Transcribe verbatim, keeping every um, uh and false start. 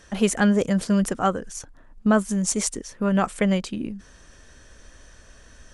He's under the influence of others, mothers and sisters who are not friendly to you.